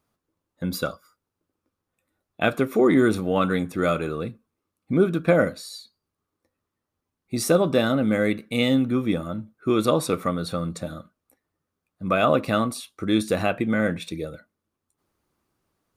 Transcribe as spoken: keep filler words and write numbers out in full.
himself. After four years of wandering throughout Italy, he moved to Paris. He settled down and married Anne Gouvion, who was also from his hometown, and by all accounts produced a happy marriage together.